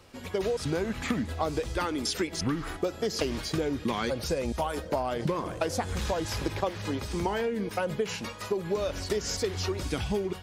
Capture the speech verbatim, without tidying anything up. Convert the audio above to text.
There was no truth under Downing Street's roof, but this ain't no lie. I'm saying bye, bye, bye. I sacrificed the country, my own ambition, the worst this century to hold